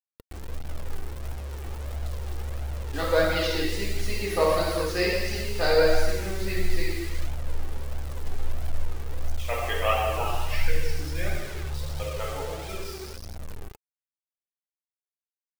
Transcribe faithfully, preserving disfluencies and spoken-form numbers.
Noch bei mir steht siebzig, ich fahre fünfundsechzig, teilweise siebenundsiebzig. Ich habe gerade achtzig gesehen, das hat da geholt ist.